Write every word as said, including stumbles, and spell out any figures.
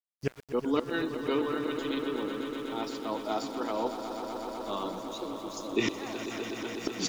Go learn, go learn what you need to learn. Ask help, ask for help. Um,